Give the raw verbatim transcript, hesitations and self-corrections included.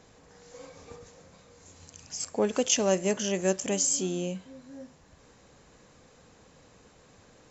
сколько человек живет в россии